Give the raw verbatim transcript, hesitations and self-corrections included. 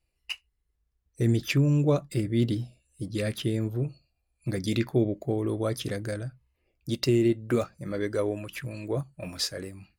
Emicungwa ebiri egya kyenvu nga giriko obukoola obwa kiragala giteereddwa emabega w'omucungwa omusalemu.